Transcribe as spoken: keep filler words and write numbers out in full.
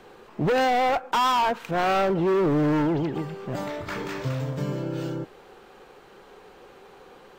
where I found you.